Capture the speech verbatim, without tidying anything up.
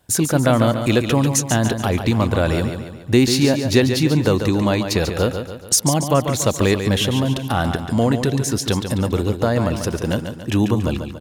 ിൽ കണ്ടാണ് electronics and I T മന്ത്രാലയം ദേശീയ ജൽജീവൻ ദൗത്യവുമായി ചേർത്ത് smart water supply measurement and monitoring system എന്ന ബൃഹത്തായ മത്സരത്തിന് രൂപം നൽകി.